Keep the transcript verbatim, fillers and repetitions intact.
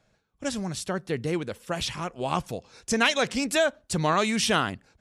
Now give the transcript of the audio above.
Who doesn't want to start their day with a fresh hot waffle? Tonight, La Quinta, tomorrow you shine.